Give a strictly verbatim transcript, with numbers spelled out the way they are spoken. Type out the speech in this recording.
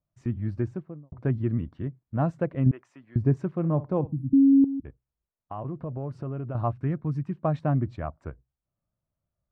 yüzde sıfır nokta yirmi iki, Nasdaq endeksi yüzde sıfır nokta otuz iki. Avrupa borsaları da haftaya pozitif başlangıç yaptı.